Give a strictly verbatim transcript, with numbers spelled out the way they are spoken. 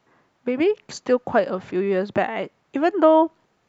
maybe still quite a few years back I even though